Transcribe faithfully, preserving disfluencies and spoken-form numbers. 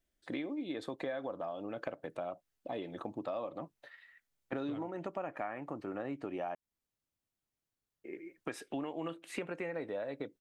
escribo y eso queda guardado en una carpeta ahí en el computador, ¿no? Pero de un Claro. momento para acá encontré una editorial. eh, pues uno, uno siempre tiene la idea de que